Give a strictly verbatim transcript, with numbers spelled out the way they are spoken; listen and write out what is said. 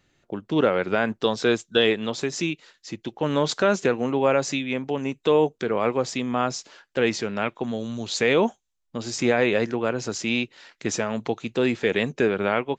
cultura, ¿verdad? Entonces, de- no sé si, si tú conozcas de algún lugar así bien bonito, pero algo así más tradicional como un museo. No sé si hay, hay lugares así que sean un poquito diferentes, ¿verdad? Algo